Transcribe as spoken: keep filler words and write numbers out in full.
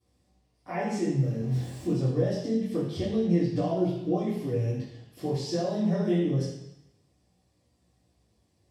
Eisenman was arrested for killing his daughter's boyfriend for selling her into a